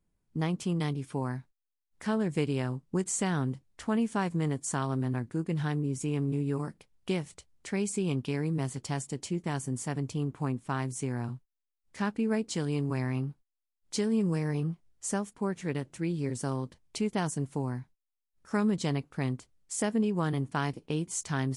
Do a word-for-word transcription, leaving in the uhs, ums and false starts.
nineteen ninety-four. Color video, with sound, twenty-five minutes. Solomon R. Guggenheim Museum, New York. Gift, Tracy and Gary Mezzatesta twenty seventeen point fifty. Copyright Gillian Waring. Gillian Waring, Self-Portrait at three years old, two thousand four. Chromogenic print, seventy-one and five eighths times